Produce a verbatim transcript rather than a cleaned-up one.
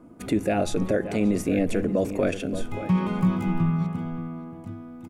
two thousand thirteen is the answer to both questions.